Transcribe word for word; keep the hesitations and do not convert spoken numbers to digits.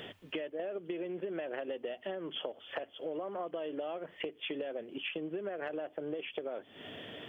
Gədər birinci mərhələdə ən çox səs olan adaylar seçkilərin ikinci mərhələsində iştirak